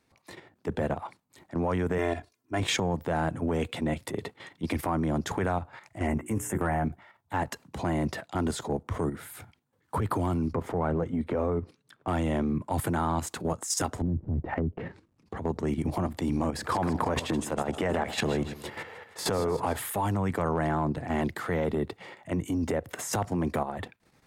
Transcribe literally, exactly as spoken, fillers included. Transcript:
the better. And while you're there, make sure that we're connected. You can find me on Twitter and Instagram at plant underscore proof. Quick one before I let you go. I am often asked what supplements I take. Probably one of the most common questions that I get, actually. So I finally got around and created an in-depth supplement guide.